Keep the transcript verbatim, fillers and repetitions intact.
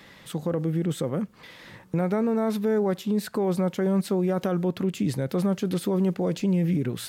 Są choroby wirusowe. Nadano nazwę łacińską oznaczającą jad albo truciznę, to znaczy dosłownie po łacinie wirus.